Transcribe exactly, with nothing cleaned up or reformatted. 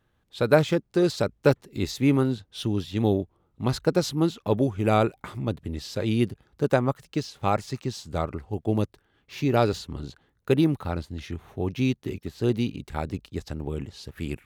سداہ شیتھ تہٕ ستتھ عیسوی منٛز سوٗزۍ یِمو مسقطس منٛز ابو ہلال احمد بن سعید تہٕ تمہِ وقتہٕ کِس فارس کِس دارالحکومت شیرازس منٛز کریم خانس نِش فوجی تہٕ اقتصٲدی اتحادٕک یژھن وٲلۍ سفیر۔